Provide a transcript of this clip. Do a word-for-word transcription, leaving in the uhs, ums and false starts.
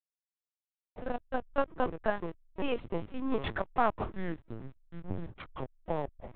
Песня Синичка папа. Песня Синичка папа.